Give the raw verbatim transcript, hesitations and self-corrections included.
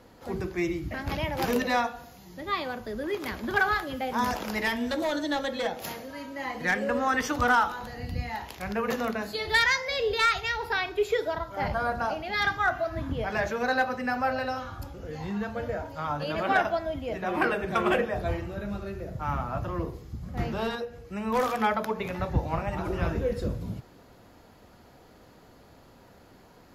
കൂട്ടുപ്പേരി രണ്ട് മോന് തിന്നാൻ പറ്റില്ല. രണ്ട് മോന് ഷുഗറാ. കണ്ടുപിടിച്ചോട്ടെ. അല്ല ഷുഗർ അല്ല അപ്പൊ തിന്നാൻ പാടില്ലല്ലോ. ആ അത്രേ ഉള്ളൂ. ഇത് നിങ്ങൾ കൂടെ കണ്ടാട്ട പൊട്ടിക്കണ്ടപ്പോ ഓണം കഴിഞ്ഞിട്ട് കഴിച്ചോ.